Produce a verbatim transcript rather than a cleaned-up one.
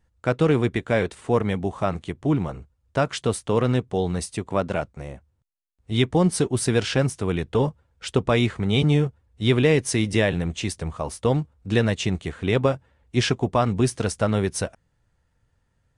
который выпекают в форме буханки пульман, так что стороны полностью квадратные. Японцы усовершенствовали то, что, по их мнению, является идеальным чистым холстом для начинки хлеба, и шокупан быстро становится